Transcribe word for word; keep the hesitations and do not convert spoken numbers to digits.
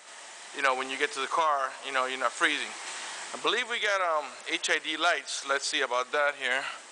you know, when you get to the car, you know, you're not freezing. I believe we got um, H I D lights. Let's see about that here.